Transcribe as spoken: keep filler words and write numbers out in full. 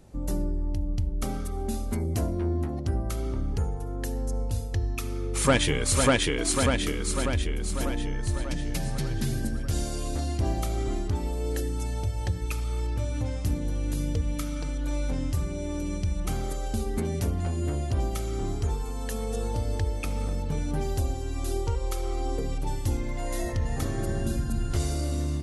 Freshers, freshers, freshers, freshers, freshers, freshers.